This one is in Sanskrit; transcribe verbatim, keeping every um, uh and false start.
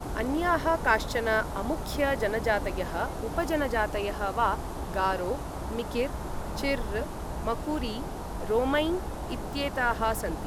अन्याः काश्चन अमुख्य जनजातयः उपजनजातयः वा गारो, मिकिर्, चिर्, मकुरी, रोमैन् इत्येताः सन्ति।